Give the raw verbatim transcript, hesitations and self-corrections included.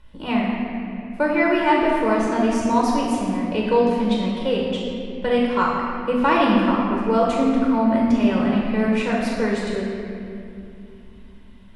Air. For here we have before us not a small sweet singer, a goldfinch in a cage, but a cock, a fighting cock with well-trimmed comb and tail and a pair of sharp spurs to it.